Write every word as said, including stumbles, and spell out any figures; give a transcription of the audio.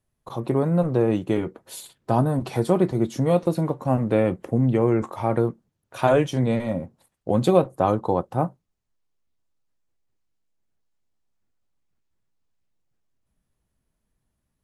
가기로 했는데 이게 나는 계절이 되게 중요하다 생각하는데 봄, 여름, 가을, 가을 중에 언제가 나을 것 같아?